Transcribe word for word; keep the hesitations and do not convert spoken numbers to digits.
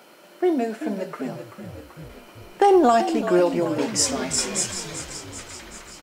Remove from the grill. Then lightly grill your meat slices.